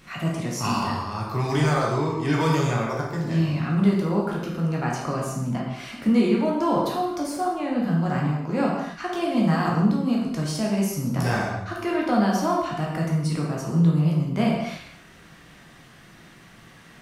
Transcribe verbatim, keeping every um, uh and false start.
받아들였습니다. 아, 그럼 우리나라도 일본 영향을 받았겠네요. 네, 아무래도 그렇게 보는 게 맞을 것 같습니다. 근데 일본도 처음부터 수학여행을 간 건 아니었고요. 학예회나 운동회부터 시작을 했습니다. 네. 학교를 떠나서 바닷가 등지로 가서 운동을 했는데